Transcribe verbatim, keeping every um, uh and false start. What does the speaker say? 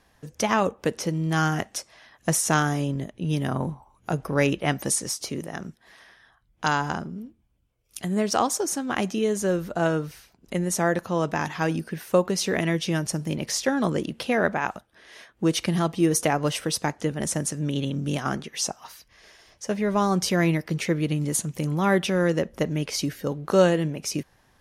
doubt, but to not assign, you know, a great emphasis to them. Um, and there's also some ideas of, of, in this article about how you could focus your energy on something external that you care about, which can help you establish perspective and a sense of meaning beyond yourself. So if you're volunteering or contributing to something larger that, that makes you feel good and makes you